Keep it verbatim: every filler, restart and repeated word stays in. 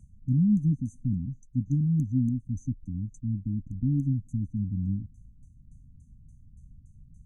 In all Jesus Christ, the general rule for sectors will be to build and strengthen belief.